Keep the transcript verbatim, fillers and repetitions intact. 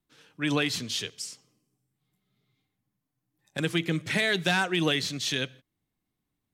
relationships. And if we compared that relationship